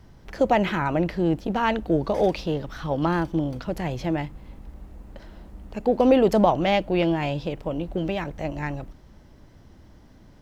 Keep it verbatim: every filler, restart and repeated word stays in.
คือปัญหามันคือที่บ้านกูก็โอเคกับเขามากมึงเข้าใจใช่ไหมแต่กูก็ไม่รู้จะบอกแม่กูยังไงเหตุผลที่กูไม่อยากแต่งงานกับ